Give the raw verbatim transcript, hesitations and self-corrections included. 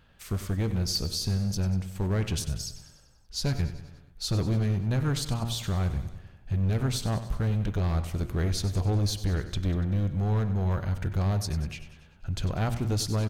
for forgiveness of sins and for righteousness. Second, so that we may never stop striving and never stop praying to God for the grace of the Holy Spirit to be renewed more and more after God's image, until after this life